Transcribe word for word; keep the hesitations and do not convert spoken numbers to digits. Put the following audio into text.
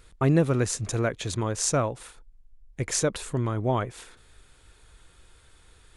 I never listen to lectures myself, except from my wife.